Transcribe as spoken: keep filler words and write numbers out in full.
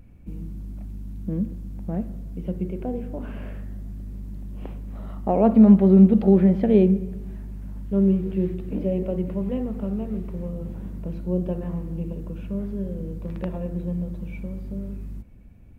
Hum, ouais, et ça pétait pas des fois. Alors là, tu m'en poses un peu trop, j'en sais rien. Non, mais tu, ils n'avaient pas des problèmes quand même pour, euh, parce que bon, ta mère voulait quelque chose, ton père avait besoin d'autre chose.